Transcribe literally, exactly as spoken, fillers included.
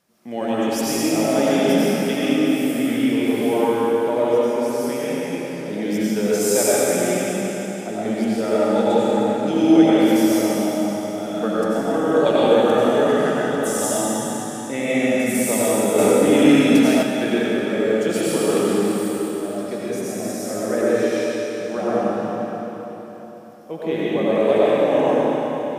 more interesting. Uh, I used maybe three or four colors this weekend. I used the seven, I used uh, blue, I used some burger umber, a lot of burger some, and some of the really tight fitted, just for uh, to get this nice uh, reddish brown. Okay, what I like more